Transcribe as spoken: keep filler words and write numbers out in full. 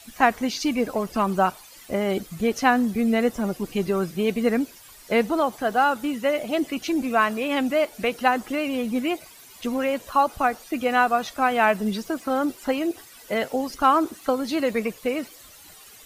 sertleştiği bir ortamda e, geçen günlere tanıklık ediyoruz diyebilirim. E, bu noktada biz de hem seçim güvenliği hem de beklentileriyle ilgili Cumhuriyet Halk Partisi Genel Başkan Yardımcısı Sayın, Sayın e, Oğuz Kağan Salıcı ile birlikteyiz.